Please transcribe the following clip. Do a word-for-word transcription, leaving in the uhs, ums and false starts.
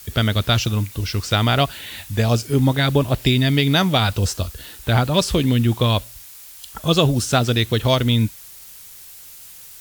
éppen meg a társadalomtudósok számára, de az önmagában a tényen még nem változtat. Tehát az, hogy mondjuk a, az a húsz százalék vagy harminc